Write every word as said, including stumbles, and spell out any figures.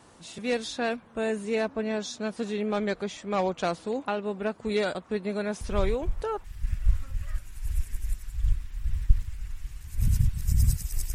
Wiersze, poezja, ponieważ na co dzień mam jakoś mało czasu albo brakuje odpowiedniego nastroju, to